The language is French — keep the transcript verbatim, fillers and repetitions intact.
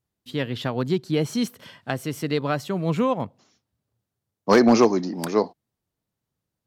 Richard Audier qui assiste à ces célébrations. Bonjour. Oui, bonjour Rudy, bonjour.